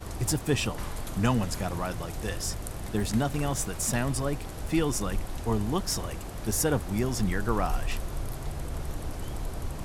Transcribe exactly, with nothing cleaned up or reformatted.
It's official. No one's got a ride like this. There's nothing else that sounds like, feels like, or looks like the set of wheels in your garage.